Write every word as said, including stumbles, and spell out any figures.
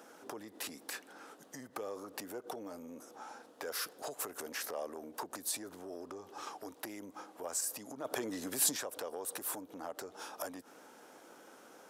Politik über die Wirkungen der Hochfrequenzstrahlung publiziert wurde und dem, was die unabhängige Wissenschaft herausgefunden hatte, eine